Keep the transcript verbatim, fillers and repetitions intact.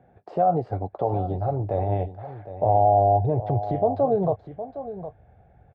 치안이 제일 걱정이긴 한데, 어, 그냥 좀 기본적인 것,